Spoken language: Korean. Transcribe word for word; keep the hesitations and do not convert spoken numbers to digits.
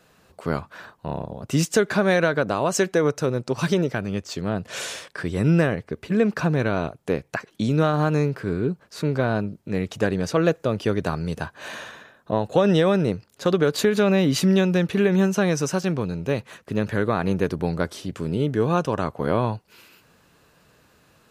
고요. 어, 디지털 카메라가 나왔을 때부터는 또 확인이 가능했지만 그 옛날 그 필름 카메라 때 딱 인화하는 그 순간을 기다리며 설렜던 기억이 납니다. 어, 권예원님, 저도 며칠 전에 이십 년 된 필름 현상에서 사진 보는데 그냥 별거 아닌데도 뭔가 기분이 묘하더라고요.